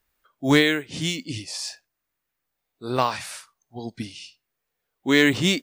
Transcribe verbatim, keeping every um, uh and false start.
Where He is, life will be. Where He